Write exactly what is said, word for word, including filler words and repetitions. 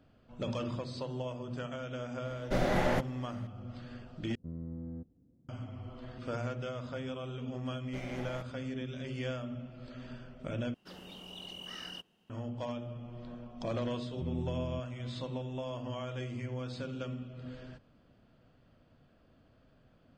لقد خص الله تعالى هذه الأمة فهدى خير الأمم إلى خير الأيام. فنبيه قال قال رسول الله صلى الله عليه وسلم: